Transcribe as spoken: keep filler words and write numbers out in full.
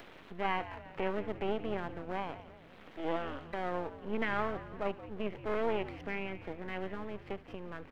that there was a baby on the way. Yeah. So, you know, like these early experiences, and I was only fifteen months